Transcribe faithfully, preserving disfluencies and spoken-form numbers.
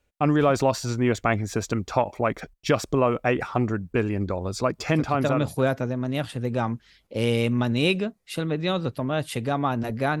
unrealized losses in the U S banking system top like just below eight hundred billion dollars, like ten times out of... יותר מחויית, אז אני מניח שזה גם מנהיג של מדינות, זאת אומרת שגם ההנהגה